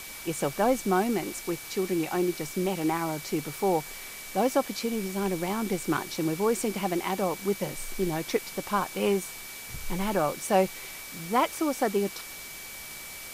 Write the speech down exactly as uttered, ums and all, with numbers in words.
yourself. Those moments with children you only just met an hour or two before, those opportunities aren't around as much, and we've always seemed to have an adult with us. You know, trip to the park, there's an adult. So that's also the